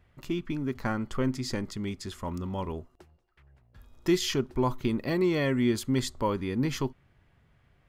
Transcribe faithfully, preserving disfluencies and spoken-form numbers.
keeping the can twenty centimeters from the model. This should block in any areas missed by the initial